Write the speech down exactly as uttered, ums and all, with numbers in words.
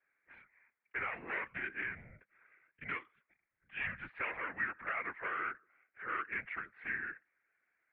And I loved it, and, you know, you just tell her we were proud of her, her entrance here.